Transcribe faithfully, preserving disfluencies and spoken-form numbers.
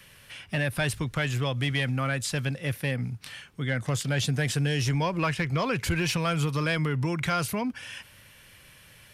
and our Facebook page as well, B B M nine eighty-seven F M. We're going across the nation thanks to Nerju Mob. I'd like to acknowledge traditional owners of the land we broadcast from.